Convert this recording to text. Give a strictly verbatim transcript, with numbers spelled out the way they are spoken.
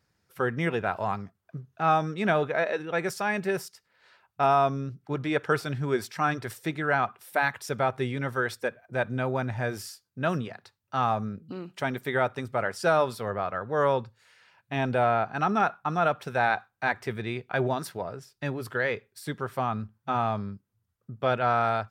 for nearly that long. Um, you know, like a scientist um, would be a person who is trying to figure out facts about the universe that that no one has known yet. Um, mm. Trying to figure out things about ourselves or about our world. And uh, and I'm not I'm not up to that activity. I once was. It was great, super fun. Um, but uh,